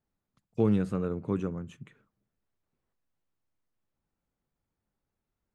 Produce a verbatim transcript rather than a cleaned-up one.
Konya sanırım kocaman çünkü.